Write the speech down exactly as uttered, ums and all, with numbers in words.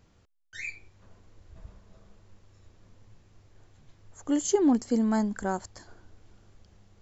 включи мультфильм майнкрафт